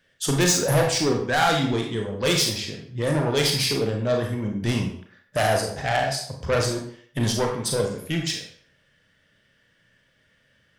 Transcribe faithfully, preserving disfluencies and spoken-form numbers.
So this helps you evaluate your relationship. You're in a relationship with another human being that has a past, a present, and is working towards the future.